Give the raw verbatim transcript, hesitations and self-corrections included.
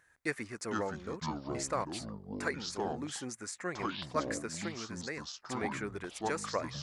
If he hits a wrong note, he stops, tightens or loosens the string and plucks the string with his nail to make sure that it's just right.